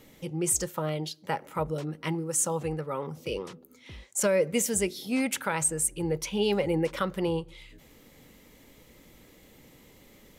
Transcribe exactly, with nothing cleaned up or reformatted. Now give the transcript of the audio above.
had misdefined that problem and we were solving the wrong thing. So this was a huge crisis in the team and in the company.